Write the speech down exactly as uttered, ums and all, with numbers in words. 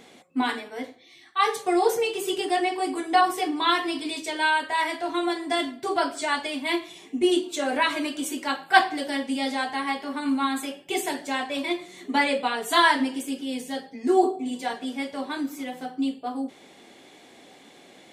मान्यवर, आज पड़ोस में किसी के घर में कोई गुंडा उसे मारने के लिए चला आता है तो हम अंदर दुबक जाते हैं। बीच चौराहे में किसी का कत्ल कर दिया जाता है तो हम वहां से खिसक जाते हैं। बड़े बाजार में किसी की इज्जत लूट ली जाती है तो हम सिर्फ अपनी बहू